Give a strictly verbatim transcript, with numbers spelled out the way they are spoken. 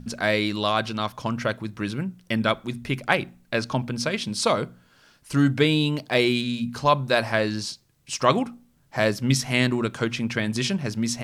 a large enough contract with Brisbane, end up with pick eight as compensation. So, through being a club that has struggled, has mishandled a coaching transition, has mishandled